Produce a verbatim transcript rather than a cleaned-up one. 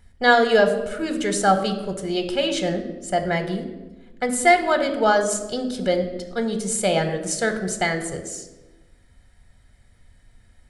"Now you have proved yourself equal to the occasion," said Maggie, and said what it was incumbent on you to say under the circumstances.